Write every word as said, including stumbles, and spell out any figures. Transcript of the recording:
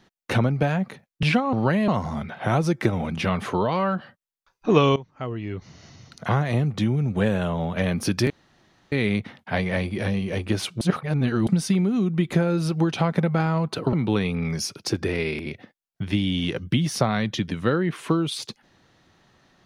Coming back, John Ramon. How's it going, John Farrar? Hello, how are you? I am doing well, and today I, I, I, I guess we're in the Christmassy mood because we're talking about Rumblings today, the B-side to the very first